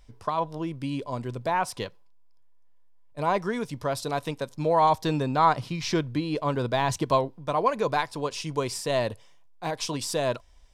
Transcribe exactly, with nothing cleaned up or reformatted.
probably be under the basket. And I agree with you, Preston. I think that more often than not, he should be under the basket. But, but I want to go back to what Tshiebwe said, actually said